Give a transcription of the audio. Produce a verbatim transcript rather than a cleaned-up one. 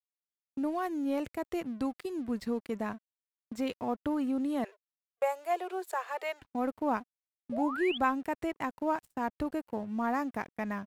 ᱱᱚᱶᱟ ᱧᱮᱞ ᱠᱟᱛᱮᱫ ᱫᱩᱠᱤᱧ ᱵᱩᱡᱷᱟᱹᱣ ᱠᱮᱫᱟ ᱡᱮ ᱚᱴᱳ ᱤᱭᱩᱱᱤᱭᱚᱱ ᱵᱮᱝᱜᱟᱞᱩᱨᱩ ᱥᱟᱦᱟᱨ ᱨᱮᱱ ᱦᱚᱲ ᱠᱚᱣᱟᱜ ᱵᱩᱜᱤ ᱵᱟᱝ ᱠᱟᱛᱮᱫ ᱟᱠᱚᱣᱟᱜ ᱥᱟᱨᱛᱷᱚ ᱜᱮᱠᱚ ᱢᱟᱲᱟᱝ ᱠᱟᱜ ᱠᱟᱱᱟ ᱾